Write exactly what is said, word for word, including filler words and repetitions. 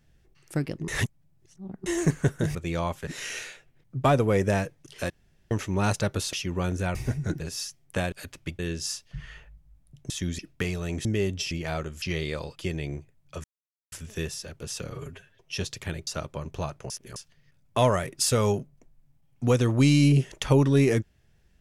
Forgive me. The office. By the way, that, that from last episode, she runs out of this, that at the beginning is Susie bailing Midge out of jail, beginning of this episode, just to kind of up on plot points. All right, so whether we totally agree